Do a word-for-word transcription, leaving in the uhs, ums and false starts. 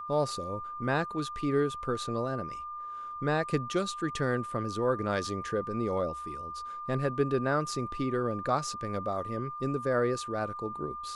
Also, Mac was Peter's personal enemy. Mac had just returned from his organizing trip in the oil fields and had been denouncing Peter and gossiping about him in the various radical groups.